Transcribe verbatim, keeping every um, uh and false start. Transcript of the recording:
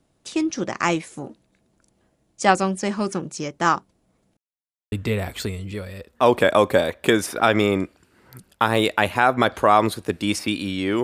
天主的爱抚。教宗最后总结道 They did actually enjoy it. Okay, okay, because I mean, I, I have my problems with the D C E U.